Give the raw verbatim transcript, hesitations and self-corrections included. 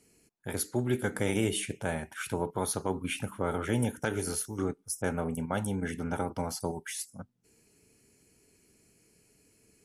Республика Корея считает, что вопрос об обычных вооружениях также заслуживает постоянного внимания международного сообщества.